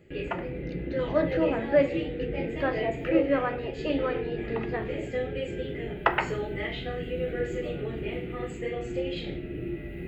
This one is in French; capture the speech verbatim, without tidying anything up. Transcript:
De retour en Belgique, il passa plusieurs années éloigné des Alpes.